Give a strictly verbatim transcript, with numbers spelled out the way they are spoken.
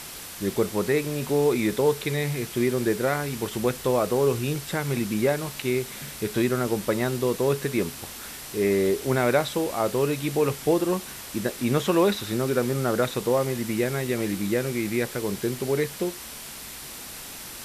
del cuerpo técnico y de todos quienes estuvieron detrás, y por supuesto a todos los hinchas melipillanos que estuvieron acompañando todo este tiempo. Eh, un abrazo a todo el equipo de los Potros, y, y no solo eso, sino que también un abrazo a toda melipillana y a melipillano que hoy día está contento por esto,